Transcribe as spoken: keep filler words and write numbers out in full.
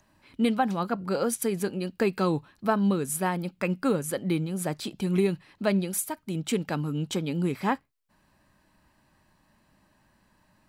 Nền văn hóa gặp gỡ xây dựng những cây cầu và mở ra những cánh cửa dẫn đến những giá trị thiêng liêng và những sắc tín truyền cảm hứng cho những người khác.